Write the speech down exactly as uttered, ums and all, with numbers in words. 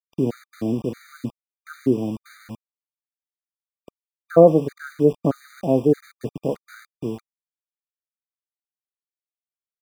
However, this one, as it is difficult to